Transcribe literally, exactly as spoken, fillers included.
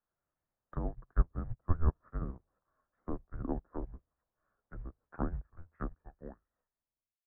Don't give in to your fears, said the Otanis in a strangely gentle voice.